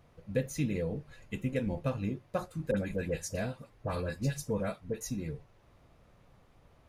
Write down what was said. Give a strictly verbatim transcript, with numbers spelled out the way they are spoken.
Betsileo est également parlé partout à Madagascar par la diaspora Betsileo.